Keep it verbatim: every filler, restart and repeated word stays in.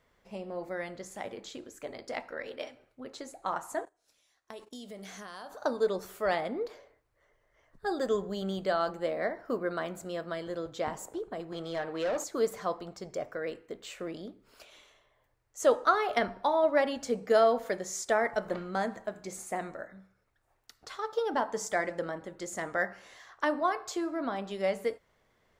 came over and decided she was going to decorate it, which is awesome. I even have a little friend, a little weenie dog there who reminds me of my little Jaspy, my weenie on wheels, who is helping to decorate the tree. So I am all ready to go for the start of the month of December. Talking about the start of the month of December, I want to remind you guys that